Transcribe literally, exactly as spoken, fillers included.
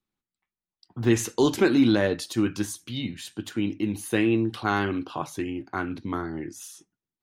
This ultimately led to a dispute between Insane Clown Posse and Mars.